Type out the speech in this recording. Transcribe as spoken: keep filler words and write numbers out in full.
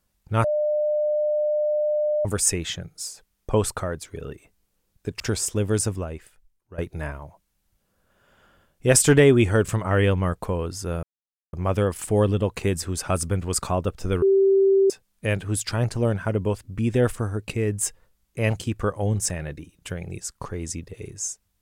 Not conversations, postcards really, the slivers of life right now. Yesterday we heard from Ariel Marcos, a mother of four little kids whose husband was called up to the and who's trying to learn how to both be there for her kids and keep her own sanity during these crazy days.